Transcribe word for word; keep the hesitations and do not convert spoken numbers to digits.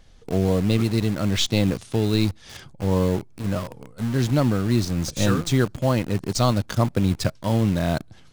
or maybe they didn't understand it fully, or, you know, there's a number of reasons. Sure. And to your point, it, it's on the company to own that